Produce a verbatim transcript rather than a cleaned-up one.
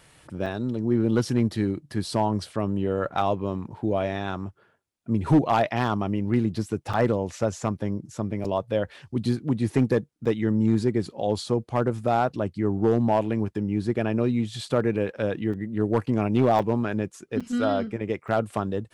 then. Like we've been listening to to songs from your album Who I Am. I mean, Who I Am. I mean, really, just the title says something something a lot there. Would you would you think that that your music is also part of that? Like you're role modeling with the music. And I know you just started a, a you're you're working on a new album, and it's it's mm-hmm. uh, going to get crowdfunded.